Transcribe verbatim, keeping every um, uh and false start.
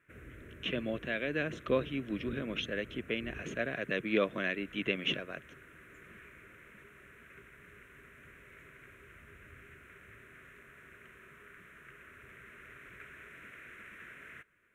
که معتقد است گاهی وجوه مشترکی بین اثر ادبی یا هنری دیده می شود.